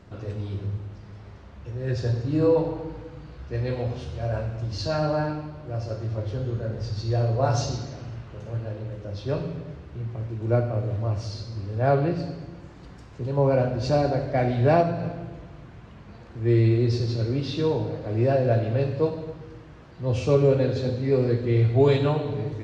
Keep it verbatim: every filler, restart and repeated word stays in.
tenido. En ese sentido, tenemos garantizada la satisfacción de una necesidad básica, como es la alimentación, en particular para los más vulnerables. Tenemos garantizada la calidad de ese servicio, la calidad del alimento, no solo en el sentido de que es bueno,